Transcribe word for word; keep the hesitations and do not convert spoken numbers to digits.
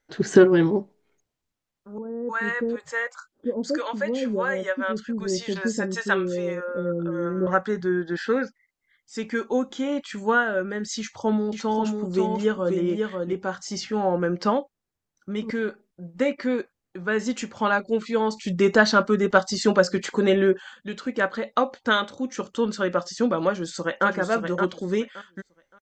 tout seul vraiment. Ouais, Ouais, peut-être. peut-être. Et en Parce fait, qu'en tu fait, vois, tu il y a vois, il un y avait truc un aussi, truc j'ai aussi, je, compris ça, tu comme sais, ça me fait euh, euh, euh, me euh, rappeler de, de choses. C'est que, ok, tu vois, euh, même si je prends mon si je temps, prends je mon pouvais temps, je lire euh, pouvais les, lire euh, les les... partitions en même temps, mais que dès que, vas-y, tu prends la confiance, tu te détaches un peu des partitions parce que tu connais le, le truc, après, hop, t'as un trou, tu retournes sur les partitions, bah moi, je serais je incapable serais de retrouver